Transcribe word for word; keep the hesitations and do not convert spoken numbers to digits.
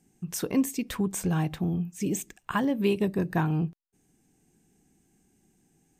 zur Institutsleitung. Sie ist alle Wege gegangen.